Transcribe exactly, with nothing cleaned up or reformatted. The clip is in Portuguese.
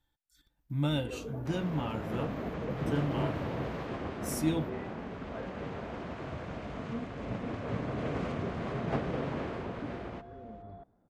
Mas da Marvel, da Marvel, se eu